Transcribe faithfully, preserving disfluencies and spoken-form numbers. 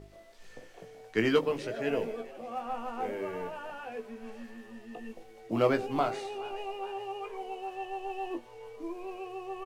Querido consejero, eh, una vez más,